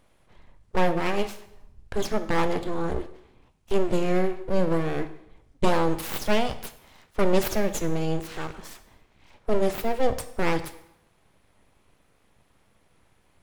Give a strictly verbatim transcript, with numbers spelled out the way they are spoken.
My wife put her bonnet on, and there we were, bound straight for Mister Germain's house. When the servant brought